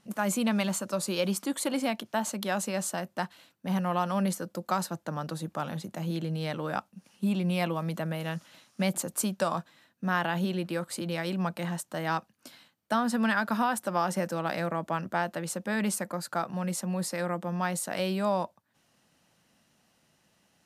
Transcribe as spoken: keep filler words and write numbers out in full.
tai siinä mielessä tosi edistyksellisiäkin tässäkin asiassa, että mehän ollaan onnistuttu kasvattamaan tosi paljon sitä hiilinielua, hiilinielua mitä meidän metsät sitoo, määrää hiilidioksidia ilmakehästä ja tämä on semmoinen aika haastava asia tuolla Euroopan päättävissä pöydissä, koska monissa muissa Euroopan maissa ei ole